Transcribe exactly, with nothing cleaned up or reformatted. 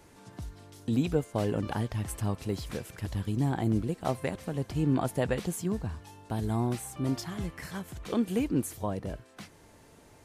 Liebevoll und alltagstauglich wirft Katharina einen Blick auf wertvolle Themen aus der Welt des Yoga. Balance, mentale Kraft und Lebensfreude.